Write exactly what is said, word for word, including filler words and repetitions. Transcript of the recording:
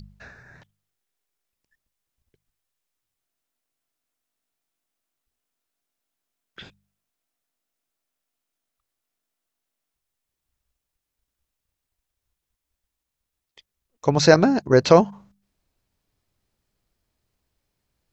¿Cómo se llama? ¿Reto?